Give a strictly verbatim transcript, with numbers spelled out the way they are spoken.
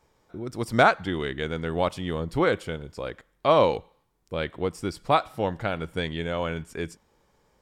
what's, what's Matt doing? And then they're watching you on Twitch and it's like, oh, like, what's this platform kind of thing, you know? And it's, it's,